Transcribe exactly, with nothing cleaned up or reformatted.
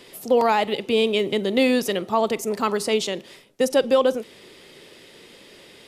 fluoride being in, in the news and in politics and the conversation. This bill doesn't